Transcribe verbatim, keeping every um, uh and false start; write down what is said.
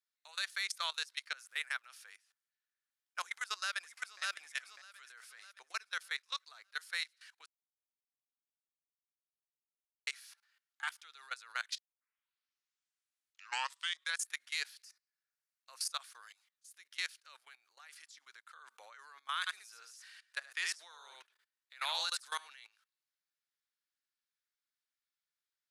Oh, they faced all this because they didn't have enough faith. No, Hebrews eleven is Hebrews eleven is meant for their faith. But what did their faith look like? Their faith was faith after the resurrection. I think that's the gift of suffering. It's the gift of when life hits you with a curveball. It reminds us that this world and all its groaning